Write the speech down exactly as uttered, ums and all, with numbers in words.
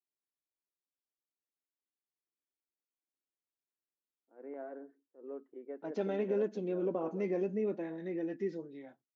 अरे यार चलो ठीक है, तो अच्छा, मैंने मैंने गलत गलत सुन सुन लिया, लिया, मतलब वो आपने बात। गलत नहीं बताया, मैंने गलत ही सुन लिया।